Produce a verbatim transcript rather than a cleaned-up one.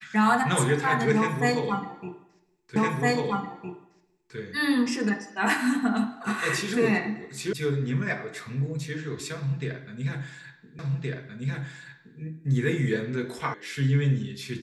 然后他那我觉得他吃饭的时候得天独非常的厚，低，得都非天独厚。常的低。对，嗯，是的，是的，哎，其实我对，我其实就你们俩的成功其实是有相同点的。你看，相同点的，你看，你你的语言的跨是因为你去